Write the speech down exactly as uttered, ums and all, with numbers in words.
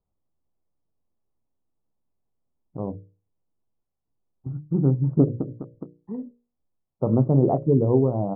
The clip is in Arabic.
اه. طب مثلا الاكل اللي هو